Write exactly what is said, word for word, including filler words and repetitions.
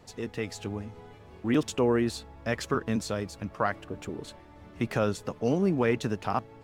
it takes to win. Real stories, expert insights, and practical tools. Because the only way to the top